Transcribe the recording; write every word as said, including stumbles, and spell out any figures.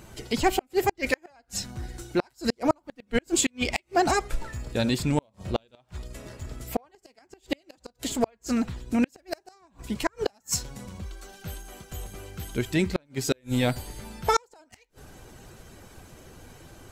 Ich habe schon viel von dir gehört. Plagst du dich immer noch mit dem bösen Genie Eggman ab? Ja, nicht nur, leider. Vorhin ist der ganze Schnee in der Stadt geschmolzen. Nun ist er wieder da. Wie kam das? Durch den kleinen Gesellen hier.